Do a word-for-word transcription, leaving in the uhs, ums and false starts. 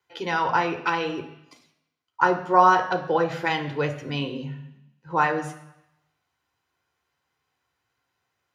You know, I I I brought a boyfriend with me who I was